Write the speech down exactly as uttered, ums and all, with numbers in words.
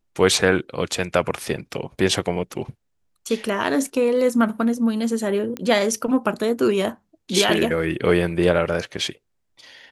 Pues el ochenta por ciento. Pienso como tú. Sí, claro, es que el smartphone es muy necesario, ya es como parte de tu vida Sí, diaria. hoy, hoy en día la verdad es que sí.